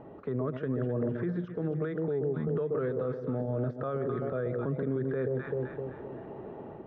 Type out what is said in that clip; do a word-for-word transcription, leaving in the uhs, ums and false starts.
kaj noćenje u onom fizičkom obliku. Dobro je da smo nastavili taj kontinuitet